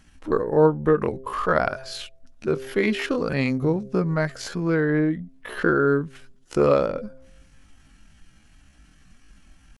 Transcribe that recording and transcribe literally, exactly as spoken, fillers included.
for orbital crest, the facial angle, the maxillary curve, the